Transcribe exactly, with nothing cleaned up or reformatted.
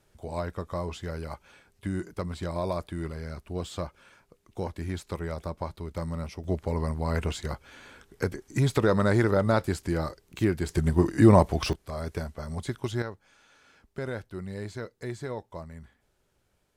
aikakausia ja tyy, tämmöisiä alatyylejä, ja tuossa kohti historiaa tapahtui tämmöinen sukupolven vaihdos, ja et historia menee hirveän nätisti ja kiltisti niin kuin juna puksuttaa eteenpäin, mutta sitten kun siihen perehtyy, niin ei se, ei se olekaan niin